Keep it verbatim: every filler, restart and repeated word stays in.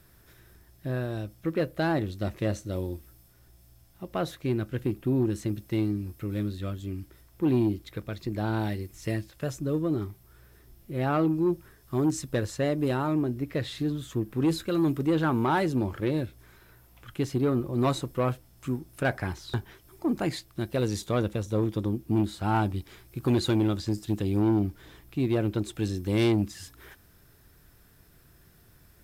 uh, proprietários da festa da uva. Ao passo que na prefeitura sempre tem problemas de ordem política, partidária, etcétera. Festa da uva não. É algo onde se percebe a alma de Caxias do Sul. Por isso que ela não podia jamais morrer, porque seria o, o nosso próprio fracasso. Não contar aquelas histórias da festa da uva, todo mundo sabe, que começou em mil novecentos e trinta e um, que vieram tantos presidentes.